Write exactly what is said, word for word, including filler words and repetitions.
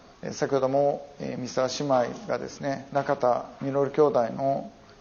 先ほども三沢姉妹がですね、中田実兄弟の